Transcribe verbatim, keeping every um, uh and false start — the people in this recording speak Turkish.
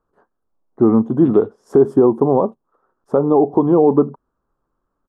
görüntü değil de ses yalıtımı var. Seninle o konuyu orada